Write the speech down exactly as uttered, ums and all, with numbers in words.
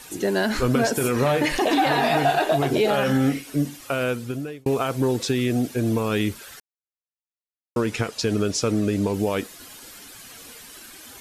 dinner. Mess dinner, right? yeah. With, with yeah. Um, uh, the Naval Admiralty in, in my captain, and then suddenly my white